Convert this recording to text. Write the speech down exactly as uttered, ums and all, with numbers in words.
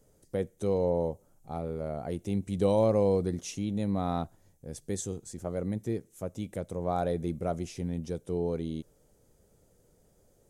rispetto al, ai tempi d'oro del cinema. Eh, spesso si fa veramente fatica a trovare dei bravi sceneggiatori.